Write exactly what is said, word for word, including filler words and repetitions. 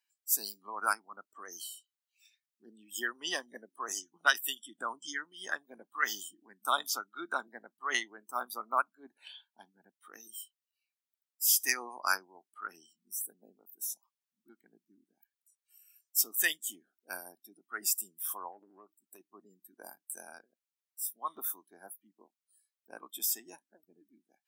saying, Lord, I want to pray. When you hear me, I'm going to pray. When I think you don't hear me, I'm going to pray. When times are good, I'm going to pray. When times are not good, I'm going to pray. Still, I will pray is the name of the song. We're going to do that. So thank you uh, to the praise team for all the work that they put into that. Uh, it's wonderful to have people that'll just say, yeah, I'm going to do that.